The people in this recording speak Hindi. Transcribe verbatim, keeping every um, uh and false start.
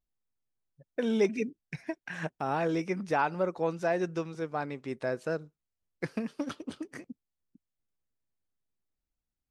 लेकिन हाँ, लेकिन जानवर कौन सा है जो दुम से पानी पीता है सर?